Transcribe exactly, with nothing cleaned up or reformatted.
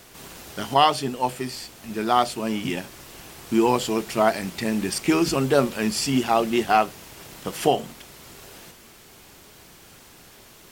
But whilst in office in the last one year, we also try and turn the skills on them and see how they have performed.